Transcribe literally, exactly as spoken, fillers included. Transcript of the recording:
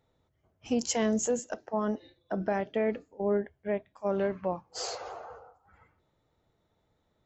He chances upon a battered old red-collar box.